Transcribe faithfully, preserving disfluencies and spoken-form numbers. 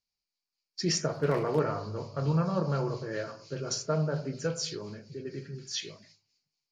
Si sta però lavorando ad una norma europea per la standardizzazione delle definizioni.